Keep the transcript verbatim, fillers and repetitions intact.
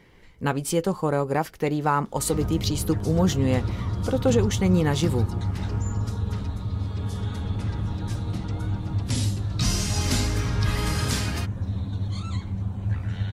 Navíc je to choreograf, který vám osobitý přístup umožňuje, protože už není naživu.